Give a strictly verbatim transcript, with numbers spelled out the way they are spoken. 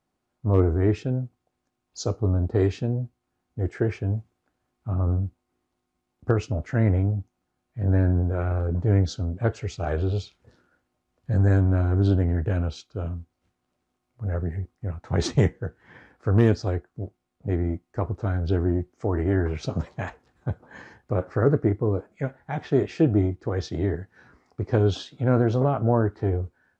motivation, supplementation, nutrition, um, personal training, and then uh, doing some exercises, and then uh, visiting your dentist um, whenever you, you know, twice a year. For me, it's like maybe a couple times every forty years or something like that. But for other people, you know, actually it should be twice a year, because, you know, there's a lot more to